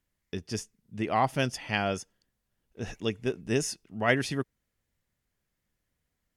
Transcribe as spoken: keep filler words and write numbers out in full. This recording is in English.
it just the offense has like the, this wide receiver